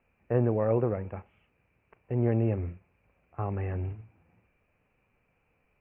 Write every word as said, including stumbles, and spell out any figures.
in the world around us. In your name, amen.